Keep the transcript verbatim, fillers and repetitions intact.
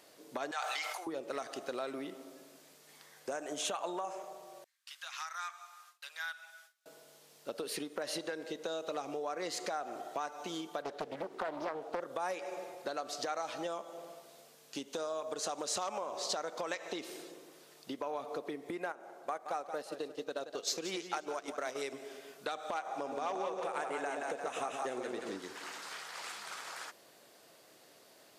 banyak liku yang telah kita lalui, dan insya-Allah kita harap dengan Datuk Seri Presiden kita telah mewariskan parti pada kedudukan yang terbaik dalam sejarahnya, kita bersama-sama secara kolektif di bawah kepimpinan bakal Presiden kita Datuk Seri Anwar Ibrahim dapat membawa keadilan ke tahap yang lebih tinggi.